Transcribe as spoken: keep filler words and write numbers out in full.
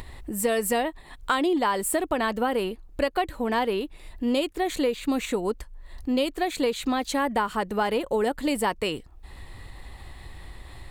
जळजळ आणि लालसरपणाद्वारे प्रकट होणारे नेत्रश्लेष्मशोथ नेत्रश्लेष्माच्या दाहाद्वारे ओळखले जाते.